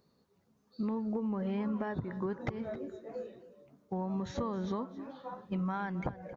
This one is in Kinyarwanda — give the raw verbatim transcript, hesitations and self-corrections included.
n'ubwo umuhemba bigote. uwo musozo impande